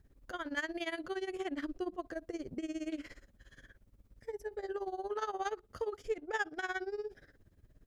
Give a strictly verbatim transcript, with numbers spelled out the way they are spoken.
ก่อนหน้าเนี้ยก็ยังเห็นทำตัวปกติดี ใครจะไปรู้ล่ะว่าเขาคิดแบบนั้น